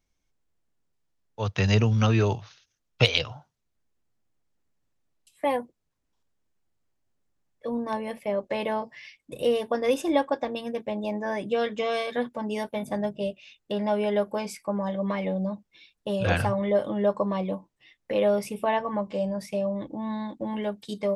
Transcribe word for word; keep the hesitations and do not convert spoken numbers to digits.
o tener un novio feo? Feo, un novio feo, pero eh, cuando dice loco también es dependiendo de, yo, yo he respondido pensando que el novio loco es como algo malo, ¿no? Eh, o sea, Claro. un, lo- un loco malo. Pero si fuera como que, no sé, un, un, un loquito